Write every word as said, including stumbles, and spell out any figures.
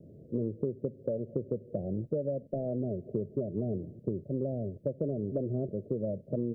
หนึ่งสี่สิบสองสี่สิบสามเจ้าว่าตาไม่เขียดหยาดน้ำสี่ทำลายเพราะฉะนั้นปัญหาก็คือว่าคน